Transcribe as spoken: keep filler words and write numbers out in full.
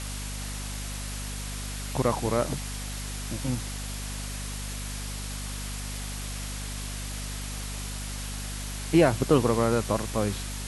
kura-kura. Mm-mm. Iya betul, kura-kura ada tortoise.